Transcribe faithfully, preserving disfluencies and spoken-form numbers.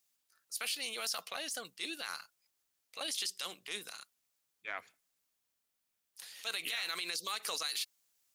Especially in U S L, players don't do that. Players just don't do that. Yeah. But again, yeah. I mean, as Michael's actually